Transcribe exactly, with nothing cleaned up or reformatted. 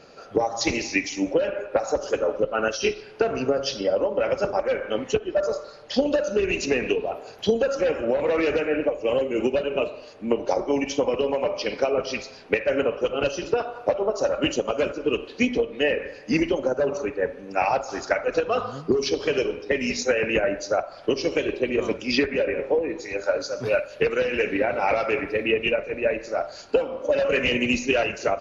ვაქცინის რიგს უკვე რასაც ხედავ ქვეყანაში და მივაჩნია რომ რაღაცა მაგალითად მომიწევ ვიღაცას თუნდაც მე ვიცმენდობა თუნდაც მე უამრავი ადამიანი ყავს რა მეგობარი ყავს გარკვეული ცნობადობა მაქვს ჩემ ქალაქშიც მეტაგებად ქვეყანაშიც და ბატონაც არა ვიცი მაგალითად რომ თვითონ მე იმიტომ გადავწყვიტე აზრის გაკეთებას რომ შევხედე რომ მთელი ისრაელი აიცრა რომ შევხედე მთელი ახლა გიჟები არიან ხო იცი ახლა ეს ებრაელები ან არაბები მთელი ემირატები აიცრა და ყველა პრემიერ-მინისტრი აიცრა